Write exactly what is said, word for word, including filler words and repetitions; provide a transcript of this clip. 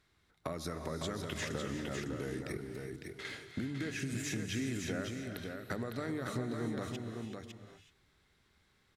Azərbaycan türklərinin əlində idi. min beş yüz üçüncü ildə Həmədan yaxınlığındakı